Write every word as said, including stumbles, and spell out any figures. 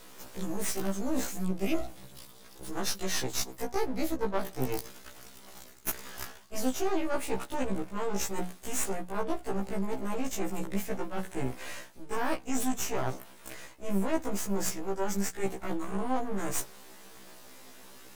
и мы все равно их внедрим в наш кишечник. Итак, бифидобактерии. Изучал ли вообще кто-нибудь молочные кислые продукты на предмет наличия в них бифидобактерий? Да, изучал. И в этом смысле вы должны сказать огромное